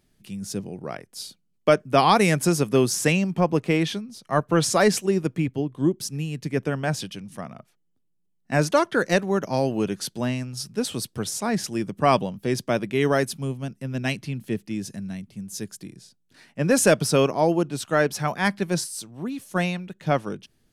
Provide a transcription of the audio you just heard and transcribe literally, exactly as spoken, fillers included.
civil rights. But the audiences of those same publications are precisely the people groups need to get their message in front of. As Doctor Edward Allwood explains, this was precisely the problem faced by the gay rights movement in the nineteen fifties and nineteen sixties. In this episode, Allwood describes how activists reframed coverage